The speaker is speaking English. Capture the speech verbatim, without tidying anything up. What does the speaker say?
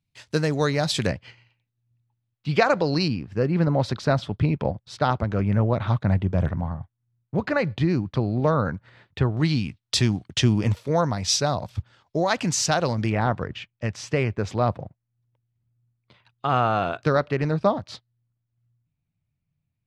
than they were yesterday. You got to believe that even the most successful people stop and go, you know what? How can I do better tomorrow? What can I do to learn, to read, to, to inform myself? Or I can settle and be average and stay at this level. Uh, They're updating their thoughts.